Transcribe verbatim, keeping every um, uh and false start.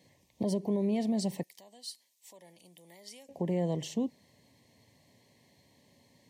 Les economies més afectades foren Indonèsia, Corea del Sud,